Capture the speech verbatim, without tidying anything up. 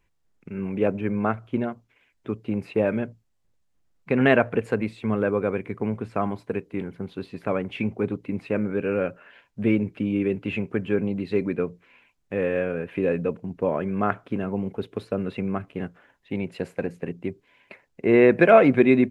un viaggio in macchina, tutti insieme, che non era apprezzatissimo all'epoca perché comunque stavamo stretti, nel senso che si stava in cinque tutti insieme per venti venticinque giorni di seguito. Eh, fidati, dopo un po' in macchina, comunque spostandosi in macchina, si inizia a stare stretti. Eh, però i periodi